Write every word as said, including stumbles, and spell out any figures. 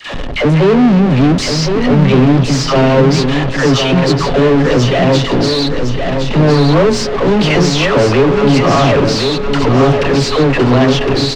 And then he weeps and then he sighs, her cheek is cold as ashes, and the rose kissed her waving eyes to lift her silken lashes.